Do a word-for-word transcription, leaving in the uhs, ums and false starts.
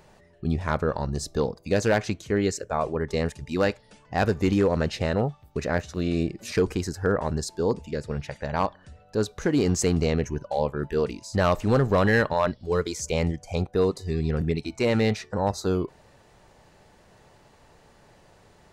when you have her on this build. If you guys are actually curious about what her damage can be like, I have a video on my channel which actually showcases her on this build. If you guys want to check that out, does pretty insane damage with all of her abilities. Now, if you want to run her on more of a standard tank build to, you know, mitigate damage and also